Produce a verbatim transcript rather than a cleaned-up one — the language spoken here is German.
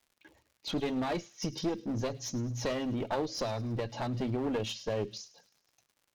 Zu den meist zitierten Sätzen zählen die Aussagen der Tante Jolesch selbst.